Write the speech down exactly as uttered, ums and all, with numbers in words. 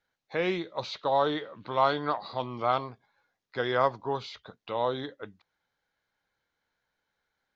Hei osgoi blaen Honddon gaeafgwsg doi